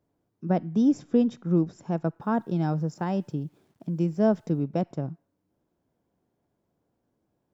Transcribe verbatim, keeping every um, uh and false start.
But these fringe groups have a part in our society and deserve to be better.